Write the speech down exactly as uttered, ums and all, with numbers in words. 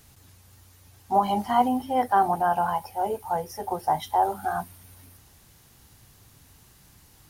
مهمتر این که غم و ناراحتی‌های پاییز گذشته رو هم